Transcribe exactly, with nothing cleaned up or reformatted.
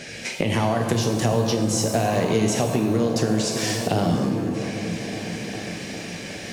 and how artificial intelligence uh, is helping realtors um,